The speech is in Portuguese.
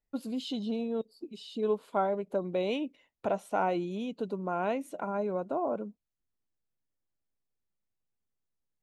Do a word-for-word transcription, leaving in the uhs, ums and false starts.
Os vestidinhos estilo farm também, pra sair e tudo mais. Ai, eu adoro.